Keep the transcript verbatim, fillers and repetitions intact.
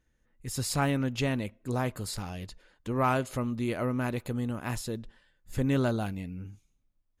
is a cyanogenic glycoside derived from the aromatic amino acid phenylalanine.